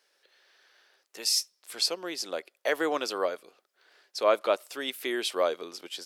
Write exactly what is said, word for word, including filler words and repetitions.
There's, for some reason, like, everyone is a rival. So I've got three fierce rivals, which is